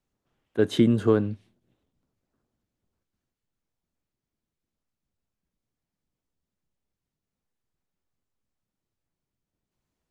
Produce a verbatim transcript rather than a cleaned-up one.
的青春。